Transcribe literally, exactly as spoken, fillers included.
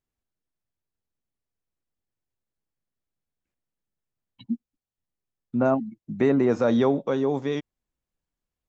Não, beleza. Aí eu, aí eu vejo.